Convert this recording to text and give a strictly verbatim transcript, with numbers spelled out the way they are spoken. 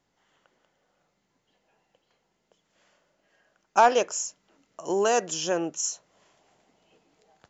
апекс леджендс